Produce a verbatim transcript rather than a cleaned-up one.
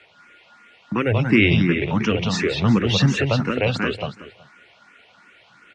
Bona nit i benvinguts a l'edició número cent setanta-tres del Talk.